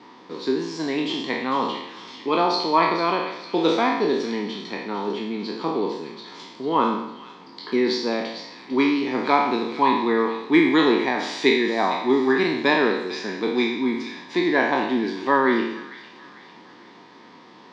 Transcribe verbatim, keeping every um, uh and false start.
So this is an ancient technology. What else to like about it? Well, the fact that it's an ancient technology means a couple of things. One is that we have gotten to the point where we really have figured out, we're, we're getting better at this thing, but we, we've figured out how to do this very